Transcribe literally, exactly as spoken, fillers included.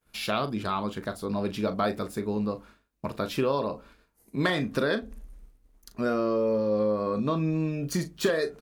diciamo, cioè cazzo nove giga al secondo, mortacci loro. Mentre uh, non si, cioè,